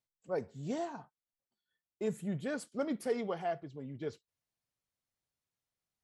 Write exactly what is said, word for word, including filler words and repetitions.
Like, yeah. If you just, let me tell you what happens when you just